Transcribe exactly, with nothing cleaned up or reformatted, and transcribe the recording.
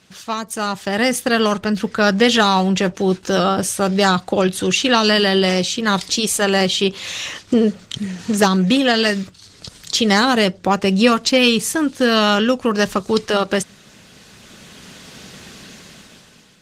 fața ferestrelor, pentru că deja au început uh, să dea colțul și lalelele, și narcisele, și uh, zambilele. Cine are, poate ghiocei, sunt uh, lucruri de făcut uh, pe